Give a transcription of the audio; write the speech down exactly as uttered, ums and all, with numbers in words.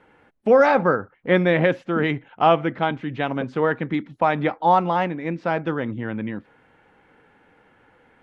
forever in the history of the country, gentlemen. So where can people find you online and inside the ring here in the near future?